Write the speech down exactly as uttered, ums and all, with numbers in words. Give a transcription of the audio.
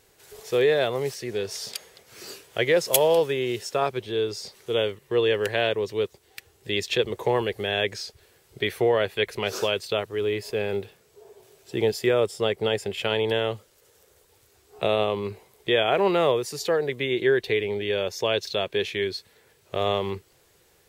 So yeah, let me see this. I guess all the stoppages that I've really ever had was with these Chip McCormick mags before I fixed my slide stop release, and so you can see how it's like nice and shiny now. Um, yeah, I don't know. This is starting to be irritating, the uh, slide stop issues. Um,